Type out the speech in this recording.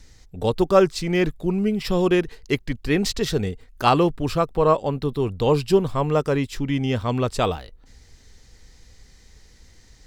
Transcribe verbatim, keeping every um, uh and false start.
গতকাল চীনের কুনমিং শহরের একটি ট্রেন স্টেশনে কালো পোশাক পরা অন্তত দশ জন হামলাকারী ছুরি নিয়ে হামলা চালায়।